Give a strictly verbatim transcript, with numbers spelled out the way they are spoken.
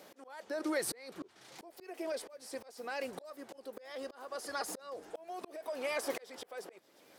No ar dando o exemplo. Confira quem mais pode se vacinar em gov ponto br barra vacinação. O mundo reconhece o que a gente faz bem.